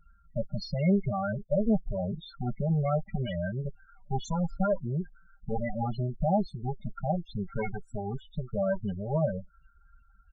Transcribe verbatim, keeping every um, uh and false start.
At the same time, other folks within my command were so frightened that it was impossible to concentrate a force to drive them away.